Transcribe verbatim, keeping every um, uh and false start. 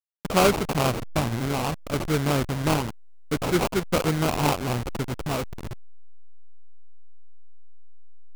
cytoplasm last over another month, but just to put in the outlines to the cytoplasm.